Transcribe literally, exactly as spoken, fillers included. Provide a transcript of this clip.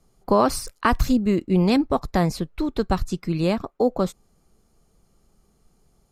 Cos attribue une importance toute particulière au costume.